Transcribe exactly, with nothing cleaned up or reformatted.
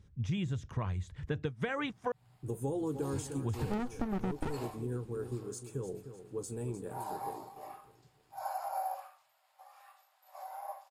Jesus Christ, that the very first... The Volodarsky Church, located near where he was killed, was named after him.